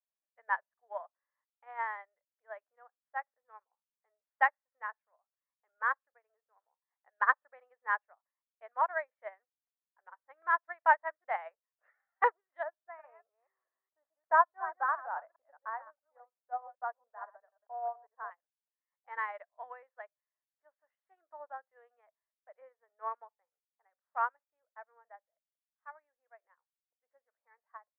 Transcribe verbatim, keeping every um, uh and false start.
in that school and be like, you know what, sex is normal, and sex is natural, and masturbating is normal, and masturbating is natural. In moderation, I'm not saying masturbate five times a day. I'm just saying, stop feeling bad about it. I would feel so fucking bad about it all the time. And I'd always, like, feel so shameful about doing it, but it is a normal thing. And I promise you, everyone does it. How are you here right now? It's because your parents had